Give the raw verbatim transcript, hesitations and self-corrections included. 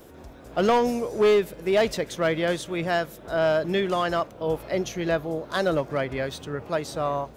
Along with the ATEX radios, we have a new lineup of entry-level analog radios to replace our